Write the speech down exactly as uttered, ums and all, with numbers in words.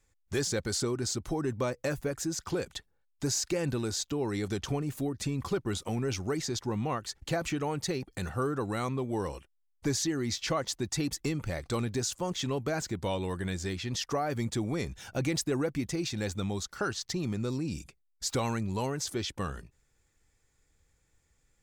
This episode is supported by F X's Clipped, the scandalous story of the twenty fourteen Clippers owner's racist remarks captured on tape and heard around the world. The series charts the tape's impact on a dysfunctional basketball organization striving to win against their reputation as the most cursed team in the league. Starring Lawrence Fishburne.